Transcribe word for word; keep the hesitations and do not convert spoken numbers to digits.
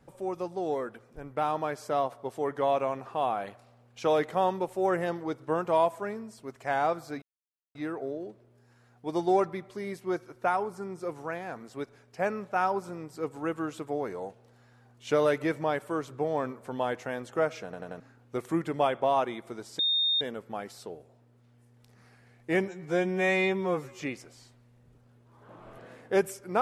before the Lord and bow myself before God on high? Shall I come before him with burnt offerings, with calves a year old? Will the Lord be pleased with thousands of rams, with ten thousands of rivers of oil? Shall I give my firstborn for my transgression, and the fruit of my body for the sin of my soul? In the name of Jesus. It's not